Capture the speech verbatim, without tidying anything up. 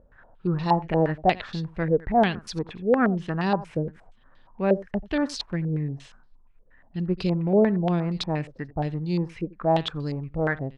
who had that affection for her parents which warms in absence, was athirst for news, and became more and more interested by the news he gradually imparted.